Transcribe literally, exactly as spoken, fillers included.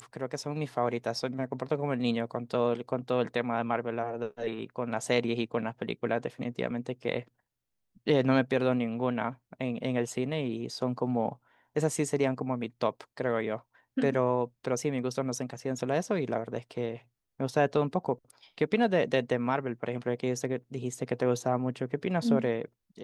creo que son mis favoritas. Soy, me comporto como el niño con todo, el- con todo el tema de Marvel, la verdad, y con las series y con las películas, definitivamente que eh, no me pierdo ninguna en, en el cine y son como, esas sí serían como mi top, creo yo. Pero, pero sí, mi gusto no se encasilla en solo eso y la verdad es que me gusta de todo un poco. ¿Qué opinas de, de, de Marvel, por ejemplo? Ya que dijiste que, dijiste que te gustaba mucho. ¿Qué opinas sobre